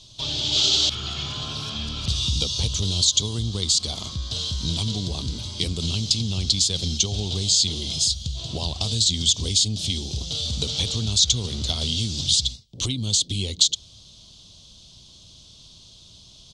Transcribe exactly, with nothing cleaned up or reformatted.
The Petronas Touring Race Car, number one in the nineteen ninety-seven Johor Race Series. While others used racing fuel, the Petronas Touring Car used Primus P X